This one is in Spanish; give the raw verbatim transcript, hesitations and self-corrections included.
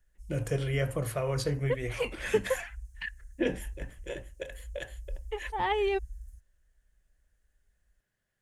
No te rías, por favor, soy muy viejo. Ay,